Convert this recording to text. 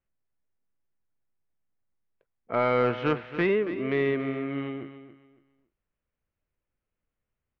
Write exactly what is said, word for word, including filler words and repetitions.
Euh, je fais, mais hum,